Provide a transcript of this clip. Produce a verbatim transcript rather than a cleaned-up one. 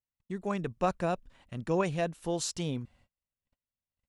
You're going to buck up and go ahead full steam.